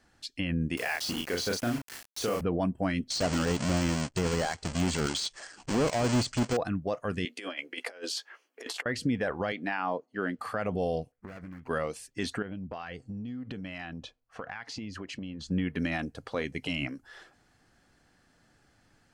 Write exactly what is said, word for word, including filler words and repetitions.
in the Axie ecosystem. So of the one point seven or eight million daily active users, where are these people and what are they doing? Because it strikes me that right now, your incredible revenue growth is driven by new demand for Axies, which means new demand to play the game.